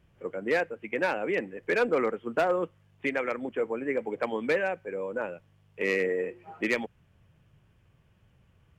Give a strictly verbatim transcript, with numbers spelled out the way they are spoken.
candidato, así que nada, bien, esperando los resultados, sin hablar mucho de política porque estamos en veda, pero nada, eh, diríamos